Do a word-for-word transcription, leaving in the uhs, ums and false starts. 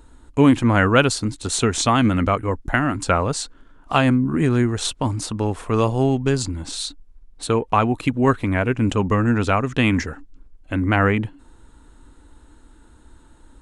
Owing to my reticence to Sir Simon about your parents, Alice, I am really responsible for the whole business. So I will keep working at it until Bernard is out of danger and married